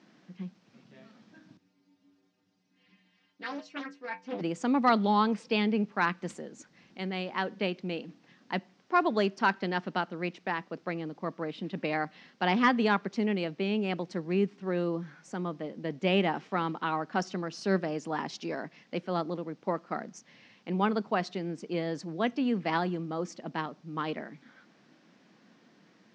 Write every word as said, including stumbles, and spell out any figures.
Okay. Now let's transfer activity. Some of our long-standing practices, and they outdate me. I probably talked enough about the reach back with bringing the corporation to bear, but I had the opportunity of being able to read through some of the, the data from our customer surveys last year. They fill out little report cards. And one of the questions is, what do you value most about MITRE?